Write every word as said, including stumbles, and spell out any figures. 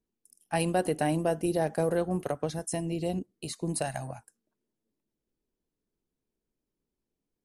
Hainbat eta hainbat dira gaur egun proposatzen diren hizkuntza arauak.